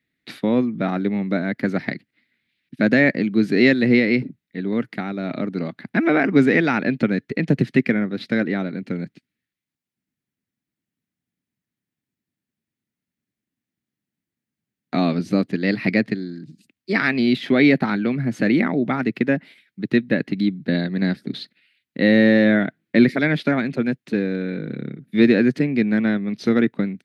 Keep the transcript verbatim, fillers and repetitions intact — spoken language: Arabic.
أطفال باعلّمهم بقى كذا حاجة. فده الجزئية اللي هي إيه، الwork على أرض الواقع. أمّا بقى الجزئية اللي على الإنترنت، أنت تفتكر أنا باشتغل إيه على الإنترنت؟ آه بالضبط، اللي هي الحاجات ال يعني شوية تعلُّمها سريع وبعد كده بتبدأ تجيب منها فلوس. آآ اللي خلّاني أشتغل على الإنترنت video editing إن أنا من صغري كنت